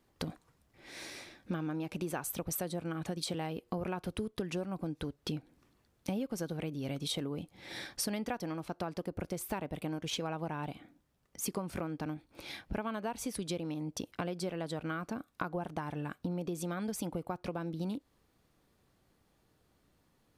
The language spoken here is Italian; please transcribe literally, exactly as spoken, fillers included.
Mamma mia, che disastro questa giornata, dice lei. Ho urlato tutto il giorno con tutti. E io cosa dovrei dire, dice lui. Sono entrato e non ho fatto altro che protestare perché non riuscivo a lavorare. Si confrontano, provano a darsi suggerimenti, a leggere la giornata, a guardarla, immedesimandosi in quei quattro bambini